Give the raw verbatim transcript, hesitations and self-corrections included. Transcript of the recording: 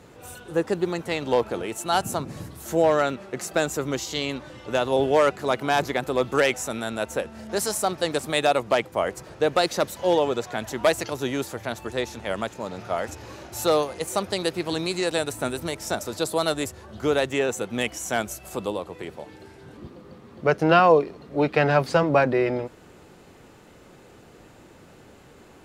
that could be maintained locally. It's not some foreign, expensive machine that will work like magic until it breaks and then that's it. This is something that's made out of bike parts. There are bike shops all over this country. Bicycles are used for transportation here, much more than cars. So it's something that people immediately understand. It makes sense. It's just one of these good ideas that makes sense for the local people. But now we can have somebody in